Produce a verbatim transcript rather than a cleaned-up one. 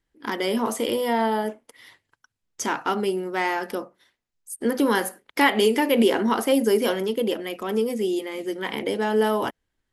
Ở đấy họ sẽ ờ, chở mình và kiểu nói chung là các đến các cái điểm họ sẽ giới thiệu là những cái điểm này có những cái gì này, dừng lại ở đây bao lâu.